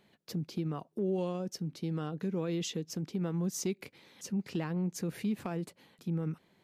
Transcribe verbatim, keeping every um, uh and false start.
zum Thema Ohr, zum Thema Geräusche, zum Thema Musik, zum Klang, zur Vielfalt, die man